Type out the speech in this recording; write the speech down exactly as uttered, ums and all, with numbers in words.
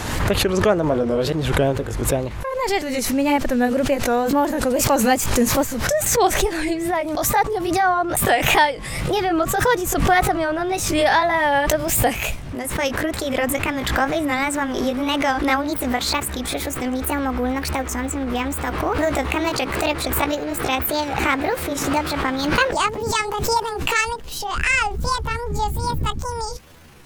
Tak się rozglądam, ale na razie nie szukałem tego specjalnie. Pewne rzeczy gdzieś wymieniają potem na grupie, to można kogoś poznać w ten sposób. To jest słodkie moim zdaniem. Ostatnio widziałam steka. Nie wiem o co chodzi, co poeta miał na myśli, ale to był stek. Na swojej krótkiej drodze kamyczkowej znalazłam jedynego na ulicy Warszawskiej przy szóstym liceum ogólnokształcącym w Białymstoku. Był to kamyczek, który przedstawia ilustrację chabrów, jeśli dobrze pamiętam. Ja widziałam taki jeden kamyk przy Alfie, tam gdzie jest takimi